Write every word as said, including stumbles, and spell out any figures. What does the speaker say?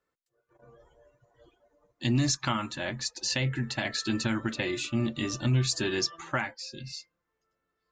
In this context, sacred text interpretation is understood as praxis.